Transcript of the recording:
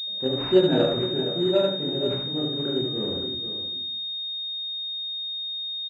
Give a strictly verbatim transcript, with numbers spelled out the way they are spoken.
che sia nella prospettiva che nella sfumatura dei colori.